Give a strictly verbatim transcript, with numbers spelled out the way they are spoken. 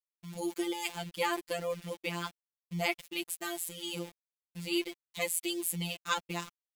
ગૂગલે અગિયાર કરોડ રૂપિયા નેટફ્લિક્સના CEO read હેસ્ટિંગ્સને આપ્યા.